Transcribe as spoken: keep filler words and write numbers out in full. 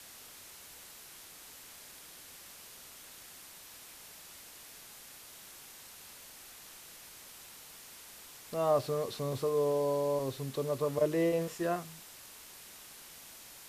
No, sono, sono stato, sono tornato a Valencia